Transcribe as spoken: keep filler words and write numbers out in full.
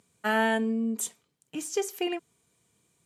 and it's just feeling